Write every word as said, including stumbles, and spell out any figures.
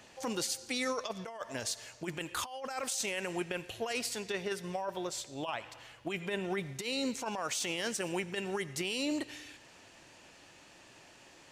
from the sphere of darkness. We've been called out of sin and we've been placed into His marvelous light. We've been redeemed from our sins and we've been redeemed